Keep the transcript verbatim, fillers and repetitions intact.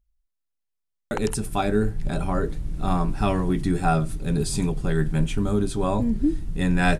It's a fighter at heart. Um, however, we do have an, a single-player adventure mode as well, mm-hmm. in that